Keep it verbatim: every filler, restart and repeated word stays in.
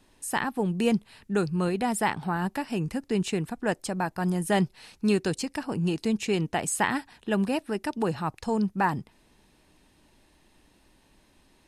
xã vùng biên, đổi mới đa dạng hóa các hình thức tuyên truyền pháp luật cho bà con nhân dân, như tổ chức các hội nghị tuyên truyền tại xã, lồng ghép với các buổi họp thôn, bản,